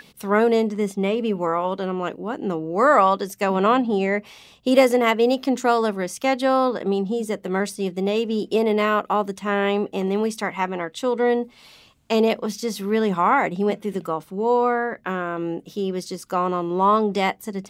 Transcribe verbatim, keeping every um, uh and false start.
thrown into this Navy world, and I'm like, what in the world is going on here? He doesn't have any control over his schedule. I mean, he's at the mercy of the Navy, in and out all the time, and then we start having our children, and it was just really hard. He went through the Gulf War. Um, he was just gone on long debts at a